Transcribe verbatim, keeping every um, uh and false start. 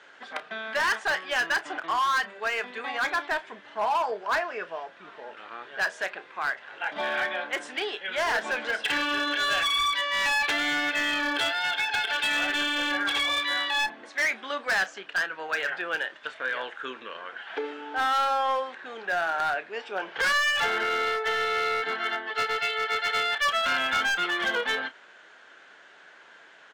That's a yeah. That's an odd way of doing it. I got that from Paul Wiley of all people. Uh-huh. That second part. I like that. I got it's neat. It yeah. So just. It's very bluegrassy kind of a way of doing it. Just my old coon dog. Old coon dog. Which one?